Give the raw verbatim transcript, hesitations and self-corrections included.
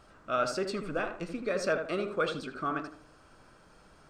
Uh, stay tuned for that. If you guys have any questions or comments,